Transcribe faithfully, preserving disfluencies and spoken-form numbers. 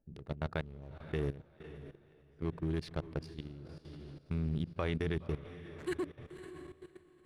とか中にはあって、すごく嬉しかったし、うん、いっぱい出れて